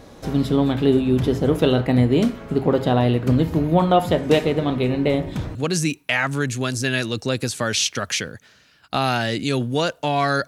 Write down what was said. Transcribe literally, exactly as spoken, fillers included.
ఫినిష్లో metal use చేశారు ఫిల్లర్కి అనేది. ఇది కూడా చాలా హైలైట్గా ఉంది. Two and half set back అయితే మనకి ఏంటంటే what does the average Wednesday night look like as far as structure? Uh, you know, what are